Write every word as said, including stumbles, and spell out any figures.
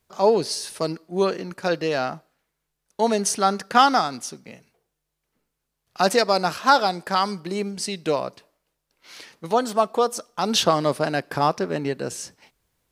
aus von Ur in Chaldea, um ins Land Kanaan zu gehen. Als sie aber nach Haran kamen, blieben sie dort. Wir wollen uns mal kurz anschauen auf einer Karte, wenn ihr das